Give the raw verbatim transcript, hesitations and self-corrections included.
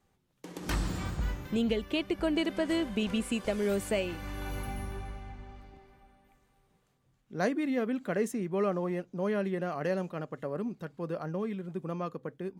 நீங்கள் கேட்டுக்கொண்டிருப்பது பிபிசி தமிழோசை. லைபீரியாவில் கடைசி இபோலா நோய நோயாளி என அடையாளம் காணப்பட்டவரும் தற்போது அந்நோயிலிருந்து குணமாக்கப்பட்டு